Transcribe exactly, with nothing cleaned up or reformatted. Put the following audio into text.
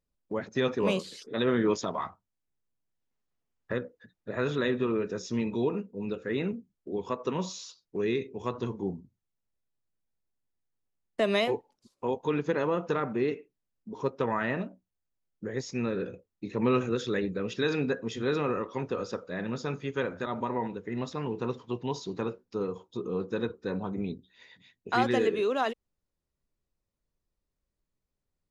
واحتياطي برضه ماشي. غالبا بيبقوا سبعه. حلو. ال حداشر لعيب دول بيبقوا متقسمين جون ومدافعين وخط نص وايه وخط هجوم. تمام. هو هو كل فرقه بقى بتلعب بايه، بخطه معينه، بحيث ان يكملوا ال حداشر لعيب ده. مش لازم ده مش لازم الارقام تبقى ثابته. يعني مثلا في فرق بتلعب باربع مدافعين مثلا وثلاث خطوط نص وثلاث ثلاث مهاجمين. وفي اه، ده اللي ل- بيقولوا عليه.